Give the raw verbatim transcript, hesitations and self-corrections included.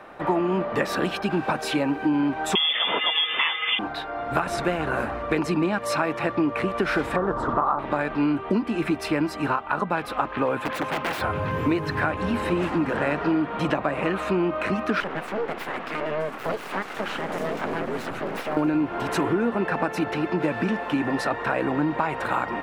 Des richtigen Patienten zu. Was wäre, wenn Sie mehr Zeit hätten, kritische Fälle zu bearbeiten und die Effizienz Ihrer Arbeitsabläufe zu verbessern? Mit K I-fähigen Geräten, die dabei helfen, kritische Befunde zu erkennen und Faktenanalysefunktionen, die zu höheren Kapazitäten der Bildgebungsabteilungen beitragen.